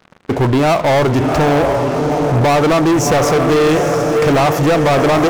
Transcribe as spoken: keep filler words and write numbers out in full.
खुडियां और जिथों बादलों की सियासत के खिलाफ या बादलों के